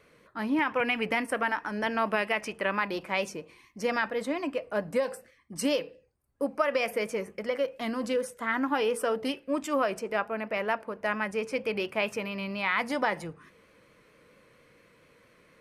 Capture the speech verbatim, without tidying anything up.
અહીં આપણને વિધાનસભાના અંદરનો ભાગ આ ચિત્રમાં દેખાય છે, જેમ આપણે જોઈએ ને કે અધ્યક્ષ જે ઉપર બેસે છે એટલે કે એનું જે સ્થાન હોય એ સૌથી ઊંચું હોય છે, તો આપણને પહેલાં ફોટામાં જે છે તે દેખાય છે અને એની આજુબાજુ